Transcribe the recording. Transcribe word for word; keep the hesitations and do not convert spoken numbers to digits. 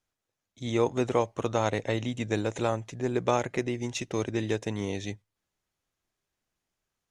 Io vedrò approdare ai lidi dell'Atlantide le barche dei vincitori degli Ateniesi.